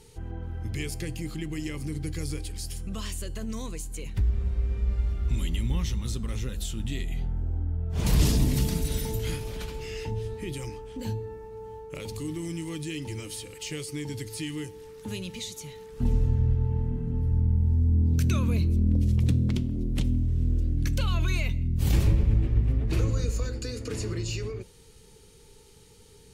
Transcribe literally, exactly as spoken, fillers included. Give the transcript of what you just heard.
Без каких-либо явных доказательств. Бас, это новости. Мы не можем изображать судей. Идем. Да. Откуда у него деньги на все? Частные детективы? Вы не пишете? Кто вы? Кто вы? Новые факты в противоречивом...